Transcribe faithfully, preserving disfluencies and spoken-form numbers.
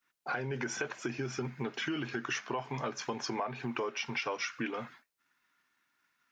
Einige Sätze hier sind natürlicher gesprochen als von so manchem deutschen Schauspieler.